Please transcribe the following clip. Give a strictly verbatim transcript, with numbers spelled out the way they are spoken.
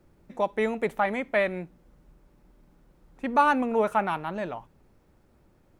กว่าปีมึงปิดไฟไม่เป็นที่บ้านมึงรวยขนาดนั้นเลยเหรอ